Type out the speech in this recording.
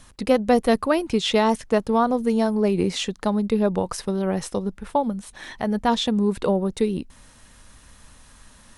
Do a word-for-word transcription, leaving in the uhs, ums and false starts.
To get better acquainted, she asked that one of the young ladies should come into her box for the rest of the performance, and Natasha moved over to Eve.